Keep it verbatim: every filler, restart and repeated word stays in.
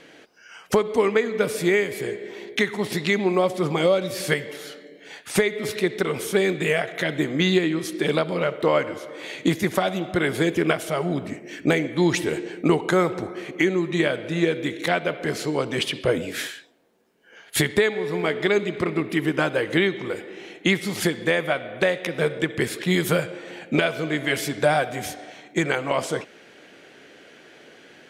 Foi por meio da ciência que conseguimos nossos maiores feitos, feitos que transcendem a academia e os laboratórios e se fazem presente na saúde, na indústria, no campo e no dia a dia de cada pessoa deste país. Se temos uma grande produtividade agrícola, isso se deve a décadas de pesquisa nas universidades e na nossa